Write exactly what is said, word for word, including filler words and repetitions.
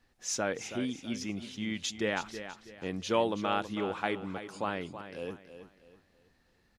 So he is in huge doubt. And Joel Amati or Hayden McLean, uh,